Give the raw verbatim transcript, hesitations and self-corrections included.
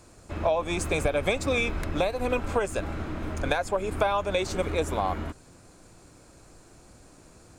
All these things that eventually landed him in prison. And that's where he found the Nation of Islam.